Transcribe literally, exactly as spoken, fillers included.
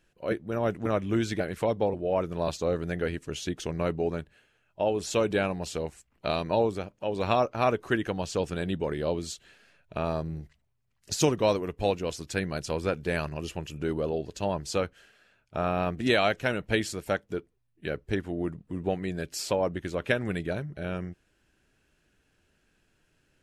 I, when I when I'd lose a game, if I bowled a wide in the last over and then go hit for a six or no ball, then I was so down on myself. Um, I was a, I was a hard, harder critic on myself than anybody. I was um, the sort of guy that would apologise to the teammates. I was that down. I just wanted to do well all the time. So, um, but yeah, I came to peace with the fact that yeah, you know, people would, would want me in their side because I can win a game. Um,